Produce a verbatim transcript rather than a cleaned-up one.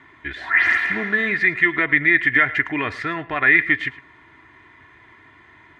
No mês em que o Gabinete de Articulação para a Efetividade